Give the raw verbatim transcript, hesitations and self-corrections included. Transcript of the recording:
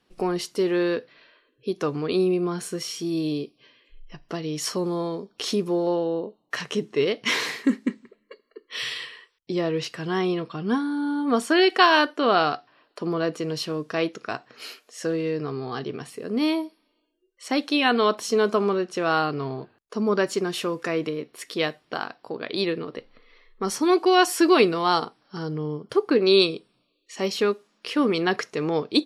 結婚してる人も言いますし、やっぱりその希望をかけてやるしかないのかな。まあそれか、あとは友達の紹介とか、そういうのもありますよね。最近あの私の友達はあの友達の紹介で付き合った子がいるので、まあその子はすごいのは、あの特に最初興味なくても一